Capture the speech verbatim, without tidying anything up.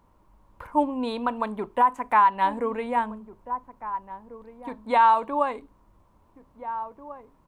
พรุ่งนี้มันวันหยุดราชการนะรู้หรือยังวันหยุดราชการนะรู้หรือยังหยุดยาวด้วยหยุดยาวด้วย